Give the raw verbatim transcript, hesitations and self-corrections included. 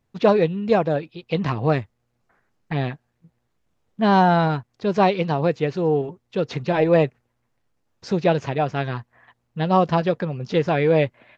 塑胶原料的研讨会，哎，那就在研讨会结束，就请教一位塑胶的材料商啊，然后他就跟我们介绍一位